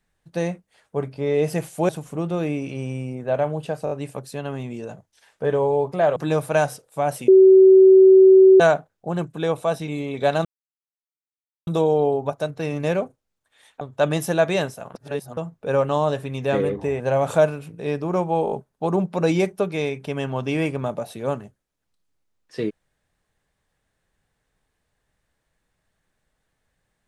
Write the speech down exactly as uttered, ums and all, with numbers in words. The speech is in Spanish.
porque ese fue su fruto y, y dará mucha satisfacción a mi vida. Pero claro, empleo fras- fácil, un empleo fácil ganando bastante dinero, también se la piensa, ¿no? Pero no, Sí, definitivamente trabajar eh, duro po- por, un proyecto que, que me motive y que me apasione. sí.